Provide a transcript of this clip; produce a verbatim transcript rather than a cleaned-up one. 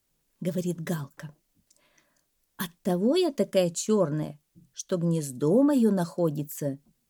— говорит Галка. «Оттого я такая черная, что гнездо мое находится